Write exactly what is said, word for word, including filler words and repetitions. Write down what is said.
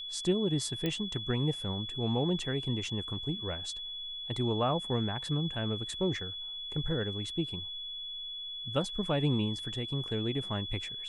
Still, it is sufficient to bring the film to a momentary condition of complete rest and to allow for a maximum time of exposure, comparatively speaking, thus providing means for taking clearly defined pictures.